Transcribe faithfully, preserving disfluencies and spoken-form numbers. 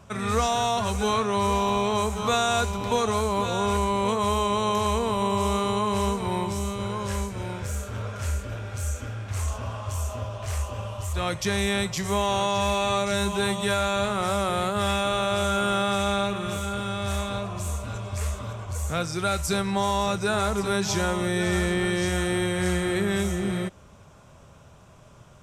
راه برو بد برو تا که یک بار دگر حضرت مادر بشوی.